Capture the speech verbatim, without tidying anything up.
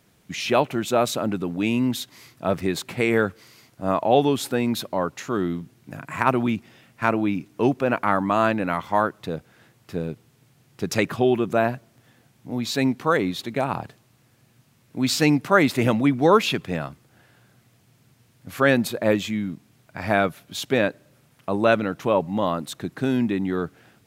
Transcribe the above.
who shelters us under the wings of His care. Uh, all those things are true. Now, how do we how do we open our mind and our heart to to to take hold of that? Well, we sing praise to God. We sing praise to Him. We worship Him. Friends, as you have spent eleven or twelve months cocooned in your